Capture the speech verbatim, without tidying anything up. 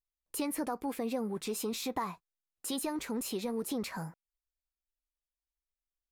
监测到部分任务执行失败，即将重启任务进程。